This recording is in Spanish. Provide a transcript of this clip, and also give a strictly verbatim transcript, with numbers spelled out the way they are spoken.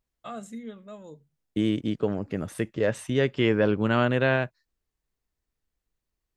Ah, sí, ¿verdad, po? Y, y como que no sé qué hacía, que de alguna manera